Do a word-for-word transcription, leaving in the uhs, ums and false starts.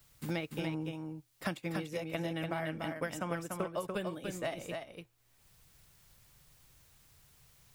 making, making country music, country music in an environment, environment where someone where would so openly, openly say, say